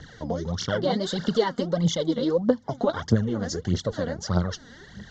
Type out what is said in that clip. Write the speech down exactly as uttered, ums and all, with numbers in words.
a bajnokságon. Igen, és egy kis játékban is egyre jobb. Akkor átvenni a vezetést a Ferencváros.